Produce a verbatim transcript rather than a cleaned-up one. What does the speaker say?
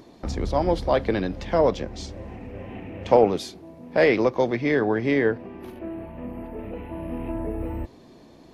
It was almost like an intelligence told us, hey, look over here, we're here.